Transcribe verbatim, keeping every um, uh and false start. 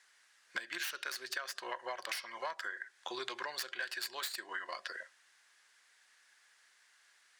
Найбільше те звитязство варто шанувати, коли добром закляті злості воювати.